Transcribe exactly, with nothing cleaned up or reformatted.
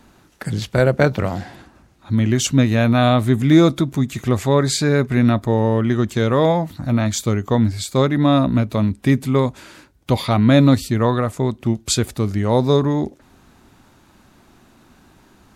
Καλησπέρα Πέτρο. Θα μιλήσουμε για ένα βιβλίο του που κυκλοφόρησε πριν από λίγο καιρό, ένα ιστορικό μυθιστόρημα με τον τίτλο «Το χαμένο χειρόγραφο του Ψευτοδιόδωρου».